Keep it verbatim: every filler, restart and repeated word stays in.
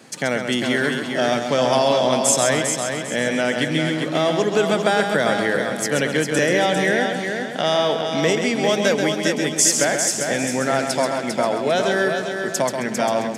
kind of be here, uh, Quail Hollow on site, and uh, give you a little bit of a background here. It's been a good day out here, uh, maybe one that we didn't expect, and we're not talking about weather, we're talking about